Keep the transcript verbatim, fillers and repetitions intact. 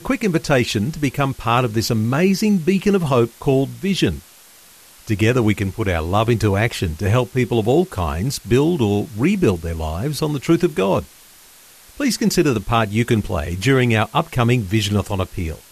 Quick invitation to become part of this amazing beacon of hope called Vision. Together we can put our love into action to help people of all kinds build or rebuild their lives on the truth of God. Please consider the part you can play during our upcoming Vision-a-thon appeal.